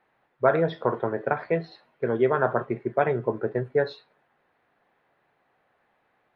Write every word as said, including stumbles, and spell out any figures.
Varios cortometrajes que lo llevan a participar en competencias